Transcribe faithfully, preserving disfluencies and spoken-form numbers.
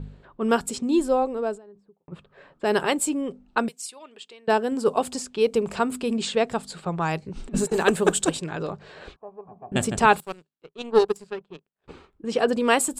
und macht sich nie Sorgen über seine Zukunft. Seine einzigen Ambitionen bestehen darin, so oft es geht, den Kampf gegen die Schwerkraft zu vermeiden. Das ist in Anführungsstrichen also ein Zitat von Ingo bzw. King. Sich also die meiste